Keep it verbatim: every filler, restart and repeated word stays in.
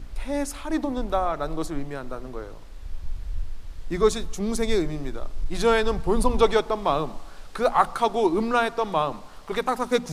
태살이 돋는다라는 것을 의미한다는 거예요. 이것이 중생의 의미입니다. 이전에는 본성적이었던 마음, 그 악하고 음란했던 마음, 그렇게 딱딱하게